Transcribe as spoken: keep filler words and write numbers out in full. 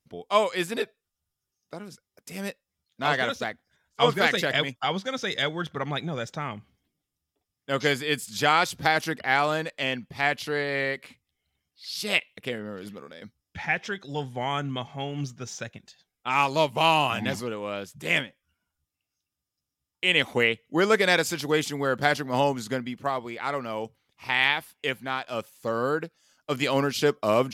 Oh, isn't it? I thought it was. Damn it! Now I, I got to fact. I was, I was fact check Ed, me. I was gonna say Edwards, but I'm like, no, that's Tom. No, because it's Josh Patrick Allen and Patrick. Shit, I can't remember his middle name. Patrick Lavon Mahomes the second. Ah, Lavon. That's what it was. Damn it. Anyway, we're looking at a situation where Patrick Mahomes is going to be probably, I don't know, half, if not a third of the ownership of